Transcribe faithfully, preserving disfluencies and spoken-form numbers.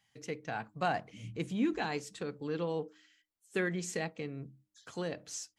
TikTok. But if you guys took little thirty second clips